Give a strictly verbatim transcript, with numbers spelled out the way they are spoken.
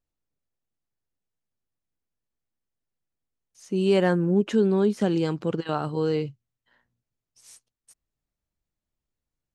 Sí, eran muchos, ¿no? Y salían por debajo de...